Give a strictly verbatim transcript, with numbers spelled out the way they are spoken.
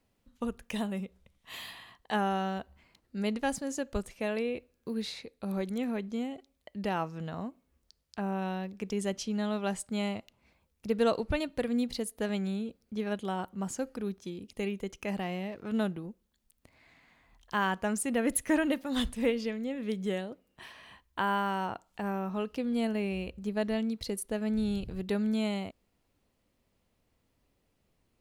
potkali. Uh, my dva jsme se potkali už hodně, hodně dávno, uh, kdy začínalo vlastně, kdy bylo úplně první představení divadla Masokrutí, který teďka hraje v Nodu. A tam si David skoro nepamatuje, že mě viděl. A uh, holky měly divadelní představení v domě